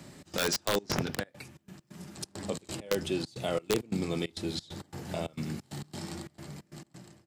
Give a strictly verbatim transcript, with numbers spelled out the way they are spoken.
those holes in the back of the carriages are eleven millimeters um,